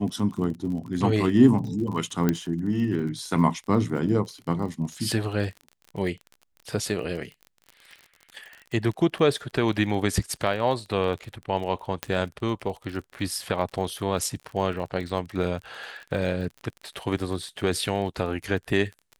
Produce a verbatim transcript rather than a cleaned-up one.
fonctionne correctement. Les Oui, employés vont se dire, bah, je travaille chez lui, euh, si ça marche pas, je vais ailleurs, c'est pas grave, je m'en fiche, c'est quoi. vrai. Oui, ça c'est vrai, oui. Et du coup, toi, est-ce que tu as eu des mauvaises expériences de- que tu pourras me raconter un peu pour que je puisse faire attention à ces points, genre par exemple, euh, euh, peut-être te trouver dans une situation où tu as regretté.